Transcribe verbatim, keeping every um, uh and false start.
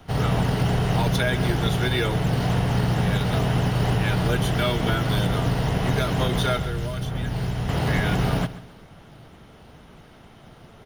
uh, I'll tag you in this video and, uh, and let you know, man, that uh, you got folks out there watching you. And uh,